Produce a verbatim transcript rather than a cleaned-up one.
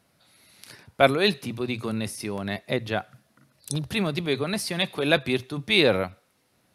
Parlo del tipo di connessione. Eh già, il primo tipo di connessione è quella peer-to-peer.